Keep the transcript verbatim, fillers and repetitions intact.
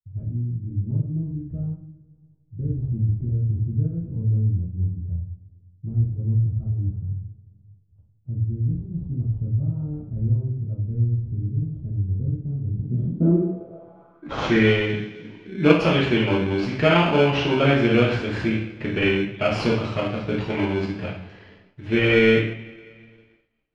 האם ללמוד מוזיקה באיזושהי מסגרת מסודרת או לא ללמוד מוזיקה. מה היתרונות לכאן או לכאן. אז יש איזושהי מחשבה היום אצל הרבה צעירים שאני מדבר איתם ופוגש אותם, שלא צריך ללמוד מוזיקה, או שאולי זה לא הכרחי כדי לעסוק אחר כך בתחום המוזיקה. ו...